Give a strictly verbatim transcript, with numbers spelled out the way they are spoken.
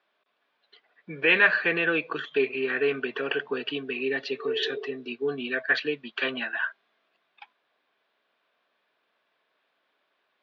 Dena genero ikuspegiaren betaurrekoekin begiratzeko esaten digun irakasle bikaina da.